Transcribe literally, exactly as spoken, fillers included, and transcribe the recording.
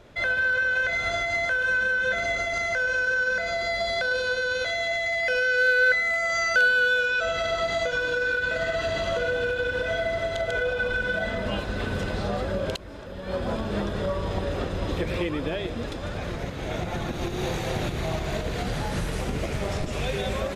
Ik heb geen idee.